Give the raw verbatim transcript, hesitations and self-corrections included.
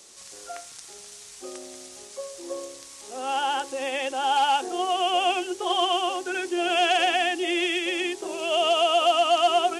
Atena con todo il genitor